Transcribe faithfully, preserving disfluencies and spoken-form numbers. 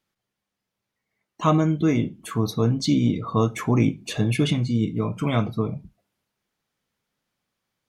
它们对储存记忆和处理陈述性记忆有重要的作用。